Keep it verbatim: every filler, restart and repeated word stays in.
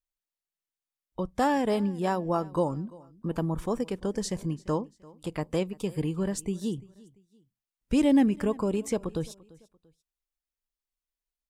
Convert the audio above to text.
Ο Τα-Ρεν-Γιά-Ουα-Γκόν μεταμορφώθηκε τότε σε θνητό και κατέβηκε γρήγορα στη γη. Πήρε ένα μικρό κορίτσι από το χέρι